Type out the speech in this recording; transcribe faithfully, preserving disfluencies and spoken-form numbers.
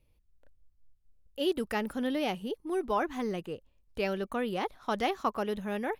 এই দোকানখনলৈ আহি মোৰ বৰ ভাল লাগে। তেওঁলোকৰ ইয়াত সদায় সকলো ধৰণৰ